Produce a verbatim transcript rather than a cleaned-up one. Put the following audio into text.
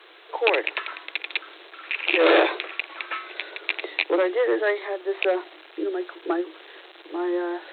cord. Yeah. What I did is I had this, uh, you know, my, my, my, uh,